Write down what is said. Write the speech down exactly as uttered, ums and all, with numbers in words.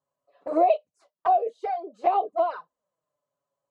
Great Ocean Jumper!